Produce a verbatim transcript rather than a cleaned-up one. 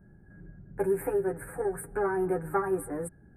but he favored false blind advisors